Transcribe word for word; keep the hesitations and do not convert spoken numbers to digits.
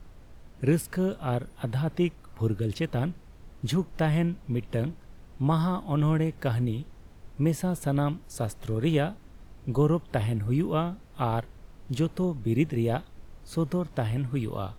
ᱨᱟᱹᱥᱠᱟᱹ ᱟᱨ ᱟᱫᱫᱷᱟᱛᱢᱤᱠ ᱯᱷᱩᱨᱜᱟᱹᱞ ᱪᱮᱛᱟᱱ ᱡᱷᱩᱸᱠ ᱛᱟᱦᱮᱸᱱ ᱢᱤᱫᱴᱟᱝ ᱢᱟᱦᱟ ᱚᱱᱚᱬᱦᱮ ᱠᱟᱹᱦᱱᱤ ᱢᱮᱥᱟ ᱥᱟᱱᱟᱢ ᱥᱟᱥᱛᱨᱚ ᱨᱮᱭᱟᱜ ᱜᱚᱨᱚᱵ ᱛᱟᱦᱮᱸᱱ ᱦᱩᱭᱩᱜᱼᱟ ᱟᱨ ᱡᱚᱛᱚ ᱵᱤᱨᱤᱫ ᱨᱮᱭᱟᱜ ᱥᱚᱫᱚᱨ ᱛᱟᱦᱮᱸᱱ ᱦᱩᱭᱩᱜᱼᱟ ᱾